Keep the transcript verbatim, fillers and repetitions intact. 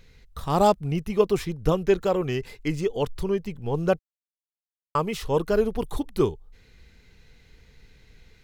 খারাপ নীতিগত সিদ্ধান্তের কারণে এই যে অর্থনৈতিক মন্দাটা, আমি সরকারের ওপর ক্ষুব্ধ।